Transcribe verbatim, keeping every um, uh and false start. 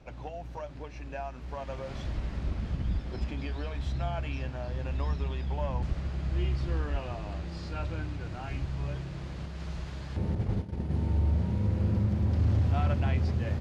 A cold front pushing down in front of us, which can get really snotty in a, in a northerly blow. These are uh, seven to nine foot. Not a nice day.